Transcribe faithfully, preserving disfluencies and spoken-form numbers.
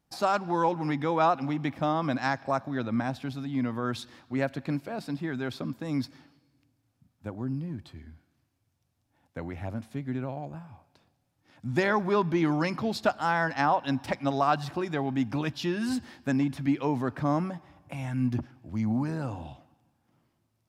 outside world, when we go out and we become and act like we are the masters of the universe, we have to confess and hear there's some things that we're new to, that we haven't figured it all out. There will be wrinkles to iron out, and technologically there will be glitches that need to be overcome, and we will.